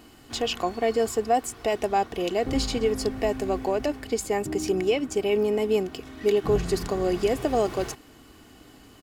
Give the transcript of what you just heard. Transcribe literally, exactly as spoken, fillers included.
Шашков родился двадцать пятого апреля тысяча девятьсот пятого года в крестьянской семье в деревне Новинки Великоустюгского уезда Вологодской